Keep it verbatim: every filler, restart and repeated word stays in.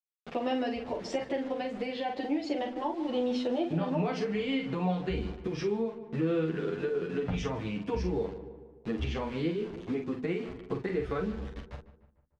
Quand même des pro certaines promesses déjà tenues, c'est maintenant que vous démissionnez? Non, moi je lui ai demandé, toujours le, le, le, le dix janvier, toujours le dix janvier, m'écouter au téléphone.